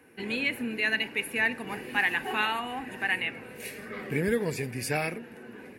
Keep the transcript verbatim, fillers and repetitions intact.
El M I es un día tan especial como es para la FAO y para N E P. Primero, concientizar